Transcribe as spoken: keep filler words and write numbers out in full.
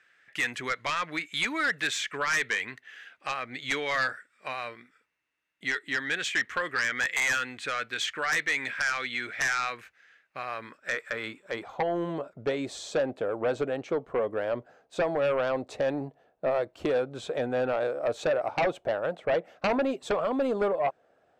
into it, Bob. We you were describing um, your um, your your ministry program and uh, describing how you have um, a, a a home-based center residential program, somewhere around ten uh, kids, and then a, a set of house parents, right? How many? So how many little? Uh,